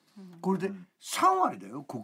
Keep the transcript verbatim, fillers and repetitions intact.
これでさんわりだよ国